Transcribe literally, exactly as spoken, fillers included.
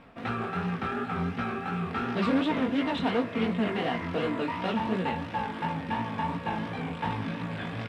Nos hemos ofrecido salud y enfermedad por el doctor Febrero.